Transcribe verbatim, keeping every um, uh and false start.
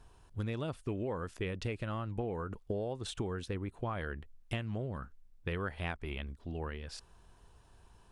When they left the wharf, they had taken on board all the stores they required, and more. They were happy and glorious.